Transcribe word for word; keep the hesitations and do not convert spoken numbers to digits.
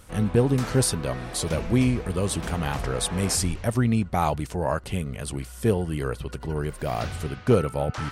and building Christendom so that we, or those who come after us, may see every knee bow before our King as we fill the earth with the glory of God for the good of all people.